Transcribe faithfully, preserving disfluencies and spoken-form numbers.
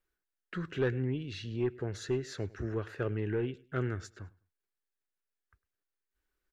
Toute la nuit j'y ai pensé sans pouvoir fermer l'œil un instant.